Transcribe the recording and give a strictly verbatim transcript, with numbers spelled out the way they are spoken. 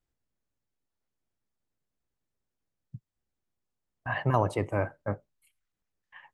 啊，那我觉得，嗯。